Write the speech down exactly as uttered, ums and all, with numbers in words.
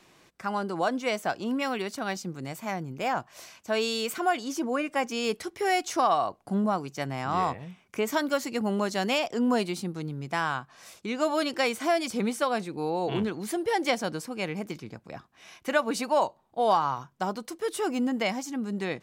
강원도 원주에서 익명을 요청하신 분의 사연인데요. 저희 삼월 이십오일까지 투표의 추억 공모하고 있잖아요. 예. 그 선거 수교 공모전에 응모해 주신 분입니다. 읽어보니까 이 사연이 재밌어가지고 음. 오늘 웃음편지에서도 소개를 해드리려고요. 들어보시고 우와 나도 투표 추억 있는데 하시는 분들